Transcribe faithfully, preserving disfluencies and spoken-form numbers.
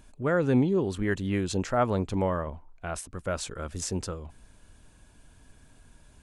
"Where are the mules we are to use in traveling tomorrow?" asked the professor of Jacinto.